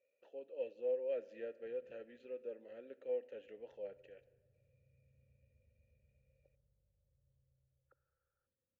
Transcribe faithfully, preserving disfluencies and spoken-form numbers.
خود آزار و اذیت و یا تبعیض را در محل کار تجربه خواهد کرد.